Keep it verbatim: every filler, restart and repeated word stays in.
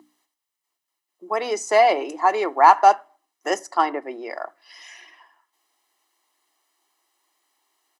what do you say? How do you wrap up this kind of a year?